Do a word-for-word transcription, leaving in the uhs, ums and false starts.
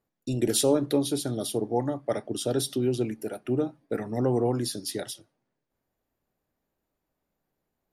Ingresó entonces en la Sorbona para cursar estudios de literatura, pero no logró licenciarse.